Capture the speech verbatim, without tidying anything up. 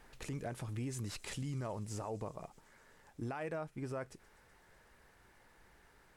klingt einfach wesentlich cleaner und sauberer. Leider, wie gesagt,